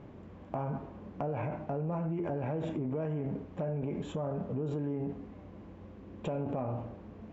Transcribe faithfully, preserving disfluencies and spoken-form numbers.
Al-Mahdi Al-Haj Ibrahim Tan Gek Suan Rosalind Chan Pang.